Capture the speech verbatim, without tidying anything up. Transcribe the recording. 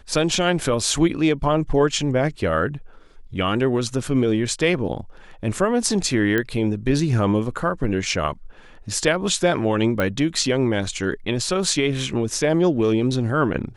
Sunshine fell sweetly upon porch and backyard. Yonder was the familiar stable, and from its interior came the busy hum of a carpenter's shop, established that morning by Duke's young master in association with Samuel Williams and Herman.